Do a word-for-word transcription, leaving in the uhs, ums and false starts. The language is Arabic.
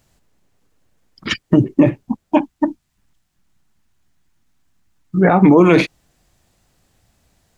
يا عم قول له